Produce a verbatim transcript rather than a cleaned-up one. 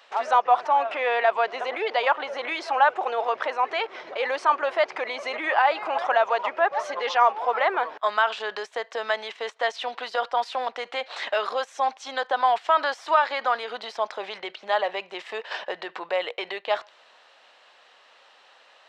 Plus important que la voix des élus. Et d'ailleurs, les élus, ils sont là pour nous représenter. Et le simple fait que les élus aillent contre la voix du peuple, c'est déjà un problème. En marge de cette manifestation, plusieurs tensions ont été ressenties, notamment en fin de soirée dans les rues du centre-ville d'Épinal avec des feux de poubelles et de cartons.